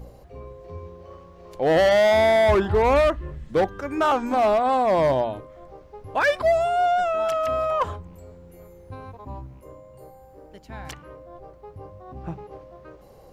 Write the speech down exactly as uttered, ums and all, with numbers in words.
오 이걸? 너 끝나 인마. 아이고